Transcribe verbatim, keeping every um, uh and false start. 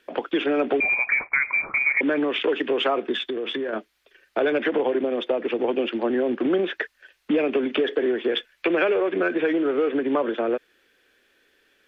αποκτήσουν ένα πολύ προχωρημένος, όχι προσάρτηση στη Ρωσία, αλλά ένα πιο προχωρημένο στάτους από των συμφωνιών του Μίνσκ, οι ανατολικές περιοχές. Το μεγάλο ερώτημα είναι τι θα γίνει βεβαίως με τη Μαύρη Θάλασσα.